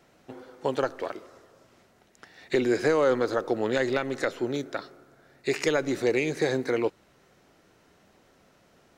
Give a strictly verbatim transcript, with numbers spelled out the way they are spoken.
contractual. El deseo de nuestra comunidad islámica sunita es que las diferencias entre los